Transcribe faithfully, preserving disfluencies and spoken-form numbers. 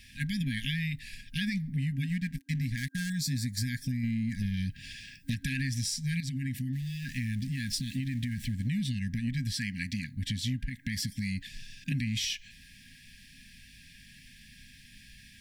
And by the way, I I think you, what you did with indie hackers is exactly uh, like that is the, that is a winning formula. And yeah, it's not you didn't do it through the newsletter, but you did the same idea, which is you picked basically a niche.